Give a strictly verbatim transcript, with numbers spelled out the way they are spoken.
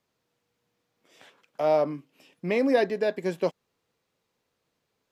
Um, mainly I did that because the